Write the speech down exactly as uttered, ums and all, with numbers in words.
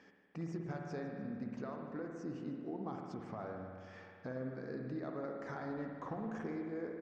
Diese Patienten, die glauben plötzlich in Ohnmacht zu fallen, ähm, die aber keine konkrete